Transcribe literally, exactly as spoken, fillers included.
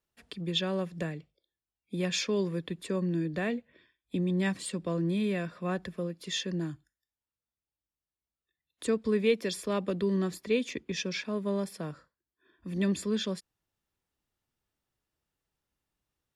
бежала вдаль. Я шел в эту темную даль, и меня все полнее охватывала тишина. Теплый ветер слабо дул навстречу и шуршал в волосах. В нем слышался